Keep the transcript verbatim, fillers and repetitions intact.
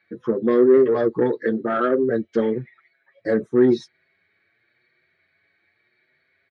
promoting local environmental and free